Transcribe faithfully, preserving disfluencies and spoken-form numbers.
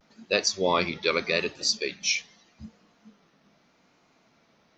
That's why he delegated the speech.